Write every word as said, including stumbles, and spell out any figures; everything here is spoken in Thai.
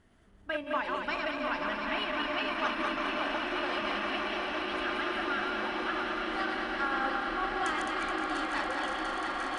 เป็นบ่อยหรือไม่เป็นบ่อยมันไม่มันไม่บ่อยที่ที่บอกว่าเลยเนี่ยไม่ไม่สามารถจะมาบอกว่าเอ่อเมื่อวานมีแต่